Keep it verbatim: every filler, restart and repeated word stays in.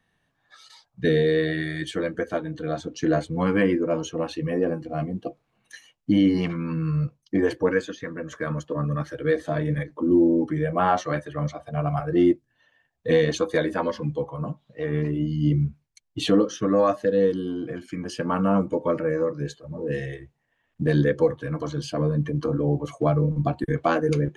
De, suele empezar entre las ocho y las nueve y dura dos horas y media el entrenamiento. Y, y después de eso siempre nos quedamos tomando una cerveza ahí en el club y demás, o a veces vamos a cenar a Madrid, eh, socializamos un poco, ¿no? Eh, y, y suelo, suelo hacer el, el fin de semana un poco alrededor de esto, ¿no? De, del deporte, ¿no? Pues el sábado intento luego pues, jugar un partido de pádel o de